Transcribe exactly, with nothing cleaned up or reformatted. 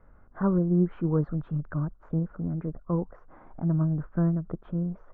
How relieved she was when she had got safely under the oaks and among the fern of the chase.